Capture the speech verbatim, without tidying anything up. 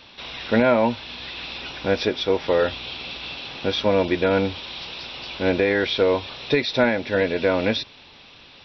For now, that's it so far. This one will be done in a day or so. It takes time turning it down. This